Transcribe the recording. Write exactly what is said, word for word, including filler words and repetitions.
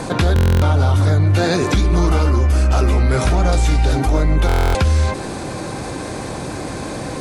a la gente, ignóralo, a lo mejor así te encuentras.